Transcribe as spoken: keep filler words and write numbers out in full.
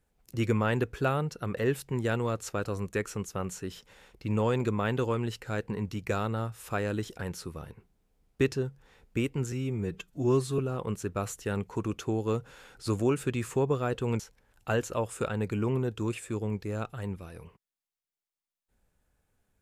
Die Gemeinde plant, am elften Januar zweitausendsechsundzwanzig die neuen Gemeinderäumlichkeiten in Digana feierlich einzuweihen. Bitte beten Sie mit Ursula und Sebastian Codutore sowohl für die Vorbereitungen als auch für eine gelungene Durchführung der Einweihung.